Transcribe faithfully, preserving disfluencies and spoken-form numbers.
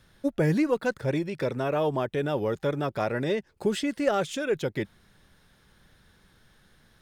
હું પહેલી વખત ખરીદી કરનારાઓ માટેના વળતરના કારણે ખુશીથી આશ્ચર્યચકિત